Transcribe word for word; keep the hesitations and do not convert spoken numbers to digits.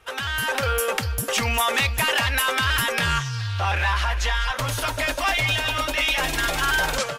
चुमा में कराना माना तो राजा रुस के कोई लुधियाना।